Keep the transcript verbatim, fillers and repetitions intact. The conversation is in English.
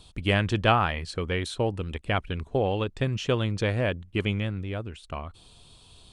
began to die, so they sold them to Captain Cole at ten shillings a head, giving in the other stock.